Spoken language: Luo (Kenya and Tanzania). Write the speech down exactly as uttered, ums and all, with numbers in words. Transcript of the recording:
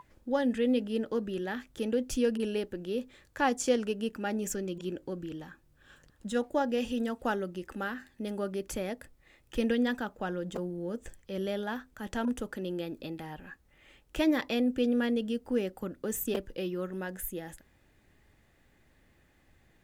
wuondre ni gin obila kendo tiyo gi lepgi kaachiel gi gik ma nyiso ni gin obila. Jokwage hinyo kwalo gik ma nengogi tek kendo nyaka kwalo jowuoth e lela kata mtokni ng'eny e ndara. Kenya en piny ma nigi kuwe kod osiep e yor mag siasa.